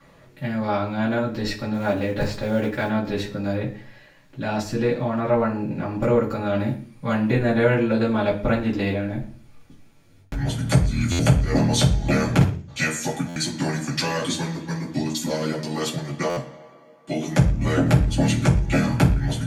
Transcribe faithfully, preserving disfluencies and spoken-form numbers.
വാങ്ങാനാണ് ഉദ്ദേശിക്കുന്നത്, അല്ലെങ്കിൽ test drive എടുക്കാനാണ് ഉദ്ദേശിക്കുന്നത്. ലാസ്റ്റിൽ ഓണറെ വൺ നമ്പർ കൊടുക്കുന്നതാണ്. വണ്ടി നിലവിലുള്ളത് മലപ്പുറം ജില്ലയിലാണ്.